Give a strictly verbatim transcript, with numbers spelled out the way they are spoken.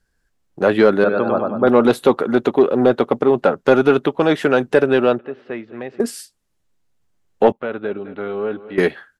Ayúdale a tomar. Bueno, les toca, le toca, me toca preguntar, ¿perder tu conexión a internet durante seis meses o perder un dedo del pie?